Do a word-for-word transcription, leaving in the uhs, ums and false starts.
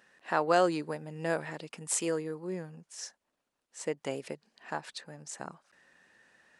"How well you women know how to conceal your wounds," said David, half to himself.